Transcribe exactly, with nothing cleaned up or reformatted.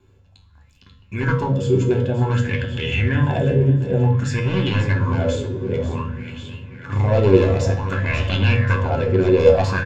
Myötätuntoisuus nähdään monesti aika pehmeänä elementtinä, mutta se voi olla myös niin rajoja asettavaa, tai näyttää ainakin rajoja asettavaa.